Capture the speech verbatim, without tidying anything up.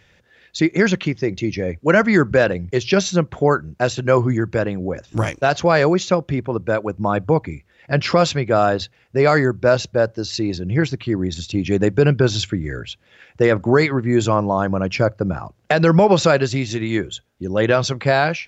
See, here's a key thing, T J. Whenever you're betting, it's just as important as to know who you're betting with. Right. That's why I always tell people to bet with MyBookie. And trust me, guys, they are your best bet this season. Here's the key reasons, T J. They've been in business for years. They have great reviews online when I check them out. And their mobile site is easy to use. You lay down some cash,